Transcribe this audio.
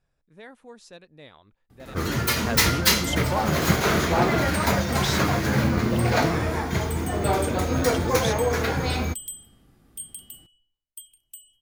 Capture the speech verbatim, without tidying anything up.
Therefore set it down that it has even survived.